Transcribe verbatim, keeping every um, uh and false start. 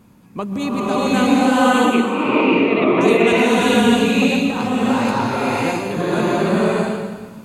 Magbibitaw ng langit. Ayaw na